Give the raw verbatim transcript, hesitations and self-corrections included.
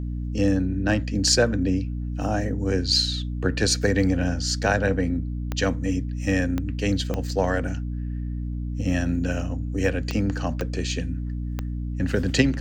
In nineteen seventy, I was participating in a skydiving jump meet in Gainesville, Florida, and uh, we had a team competition. And for the team